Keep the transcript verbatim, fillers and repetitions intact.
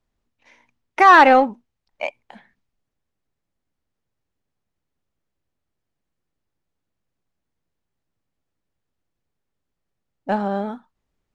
Cara, eu, aham.